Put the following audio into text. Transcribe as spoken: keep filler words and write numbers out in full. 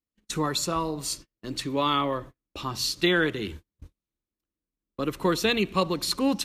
to ourselves and to our posterity. But of course, any public school